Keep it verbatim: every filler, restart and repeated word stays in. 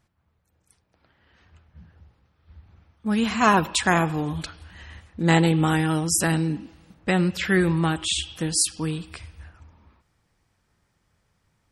We have traveled many miles and been through much this week.